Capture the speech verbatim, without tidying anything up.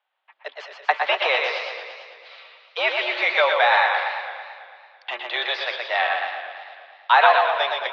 I think it's, if you could go back and do this again, I don't think the